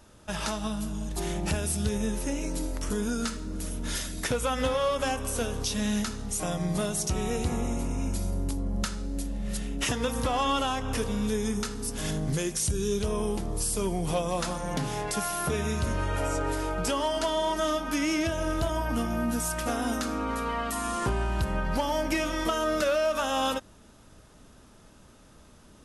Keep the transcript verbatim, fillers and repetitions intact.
My heart has living proof, 'cause I know that's a chance I must take. And the thought I could lose makes it oh so hard to face. Don't wanna be alone on this climb. Won't give my love out.